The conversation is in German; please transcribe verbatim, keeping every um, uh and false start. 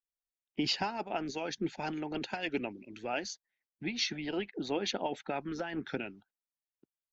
Ich habe an solchen Verhandlungen teilgenommen und weiß, wie schwierig solche Aufgaben sein können.